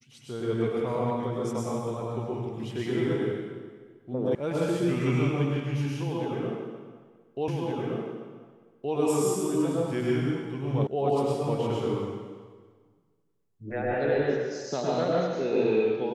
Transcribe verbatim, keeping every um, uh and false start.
işte ya da Kaan'da insanlar bana kolu bir şey geliyor. Bunlar her şey gözünün önünde girmişiz oluyor. Oluyor. Orası o yüzden derin durum var. O açıdan başarılı. Yani evet, standart e,